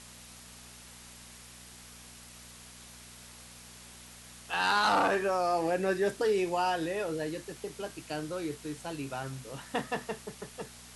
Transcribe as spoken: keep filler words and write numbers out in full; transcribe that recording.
Ah, no, bueno, yo estoy igual, ¿eh? O sea, yo te estoy platicando y estoy salivando.